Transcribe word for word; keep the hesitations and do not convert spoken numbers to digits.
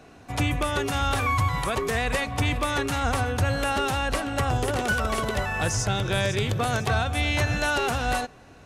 की बनाल वतेरे की बनाल रल्ला रल्ला असा गरीबां दा वी अल्लाह